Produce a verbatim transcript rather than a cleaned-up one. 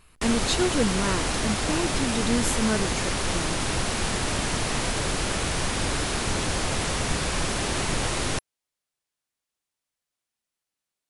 and the children laughed and begged him to do some other trick for them.